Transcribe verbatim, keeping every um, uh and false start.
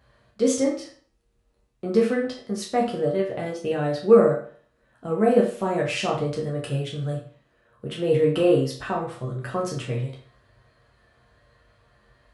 Distant, indifferent and speculative as the eyes were, a ray of fire shot into them occasionally, which made her gaze powerful and concentrated.